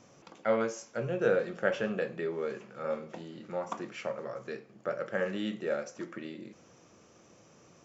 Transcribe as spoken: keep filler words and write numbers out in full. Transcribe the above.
I was under the impression that they would um be more slipshod about it but apparently they are still pretty